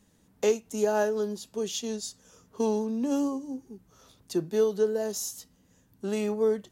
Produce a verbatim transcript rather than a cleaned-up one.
ate the island's bushes. Who knew to build a less leeward